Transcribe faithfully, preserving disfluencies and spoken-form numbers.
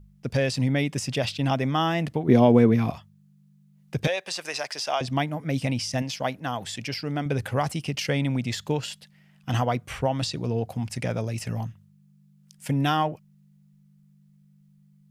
the person who made the suggestion had in mind, but we are where we are. The purpose of this exercise might not make any sense right now, so just remember the Karate Kid training we discussed and how I promise it will all come together later on. For now,